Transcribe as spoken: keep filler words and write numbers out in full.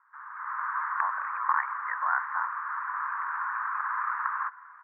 Although he might, he did last time.